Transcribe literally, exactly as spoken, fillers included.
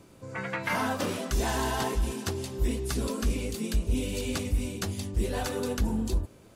Havijagi vitu hivi hivi bila wewe Mungu.